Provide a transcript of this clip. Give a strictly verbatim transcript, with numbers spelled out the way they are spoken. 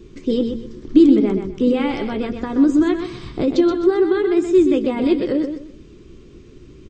Deyib, bilmirəm deyə variantlarımız var. E, cavablar var və siz də gəlib